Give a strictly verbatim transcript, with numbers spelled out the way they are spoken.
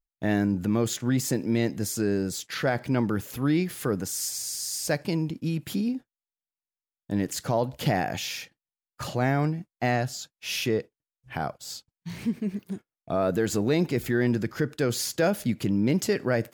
And the most recent mint, this is track number three for the second E P. And it's called Cash. Clown Ass Shit House. uh, there's a link. If you're into the crypto stuff, you can mint it right